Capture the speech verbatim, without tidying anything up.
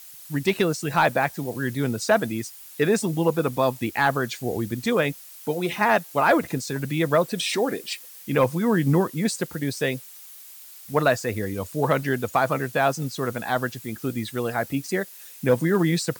ridiculously high back to what we were doing in the seventies. It is a little bit above the average for what we've been doing, but we had what I would consider to be a relative shortage. You know, if we were used to producing, what did I say here? You know, four hundred to five hundred thousand, sort of an average if you include these really high peaks here. You know, if we were used to